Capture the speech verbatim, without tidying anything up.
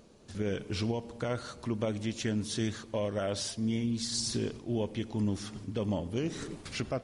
w żłobkach, klubach dziecięcych oraz miejsc u opiekunów domowych. W przypadku